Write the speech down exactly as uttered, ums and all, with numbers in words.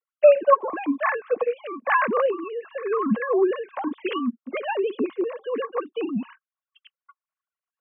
El documental fue presentado en el Salón Raúl Alfonsín de la legislatura porteña.